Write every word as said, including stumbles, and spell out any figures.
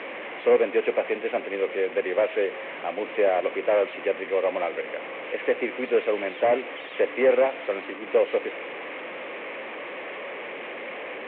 Solo veintiocho pacientes han tenido que derivarse a Murcia al hospital psiquiátrico Ramón Alberca. Este circuito de salud mental se cierra con el circuito socio